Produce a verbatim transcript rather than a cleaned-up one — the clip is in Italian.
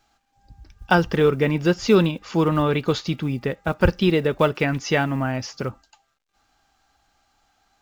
Altre organizzazioni furono ricostituite, a partire da qualche anziano maestro.